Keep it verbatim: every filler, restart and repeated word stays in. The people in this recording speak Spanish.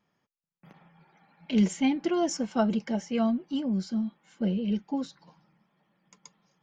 El centro de su fabricación y uso fue el Cusco.